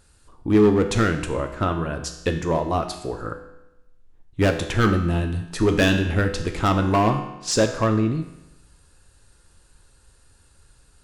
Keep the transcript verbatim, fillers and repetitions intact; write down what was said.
We will return to our comrades and draw lots for her." "You have determined, then, to abandon her to the common law?" said Carlini.